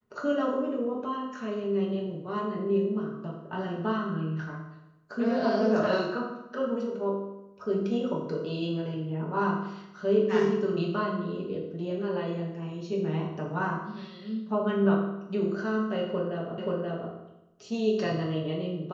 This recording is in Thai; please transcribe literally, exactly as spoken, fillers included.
คือเราก็ไม่รู้ว่าบ้านใครยังไงในหมู่บ้านนั้นเลี้ยงหมาแบบอะไรบ้างอะไรอย่างเงี้ยค่ะคือด้วยคเออเออวามที่แบบเอค่ะอก็ก็รู้เฉพาะพื้นที่ของตัวเองอะไรอย่างเงี้ยว่าเฮ้ยพื้นที่ตรค่ะงนี้บ้านนี้แบบเลี้ยงอะไรยังไงใช่ไหมแต่ว่าอืม